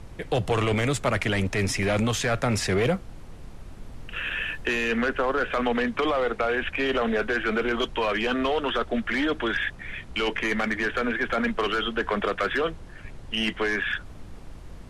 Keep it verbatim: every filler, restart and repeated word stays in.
o por lo menos para que la intensidad no sea tan severa? Eh, hasta el momento la verdad es que la unidad de gestión de riesgo todavía no nos ha cumplido, pues lo que manifiestan es que están en procesos de contratación y pues